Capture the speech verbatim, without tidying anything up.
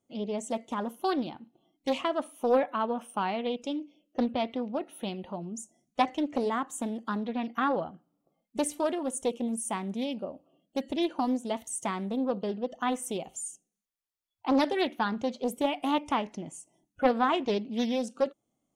areas like California, they have a four-hour fire rating compared to wood-framed homes that can collapse in under an hour. This photo was taken in San Diego. The three homes left standing were built with I C Fs. Another advantage is their air tightness, provided you use good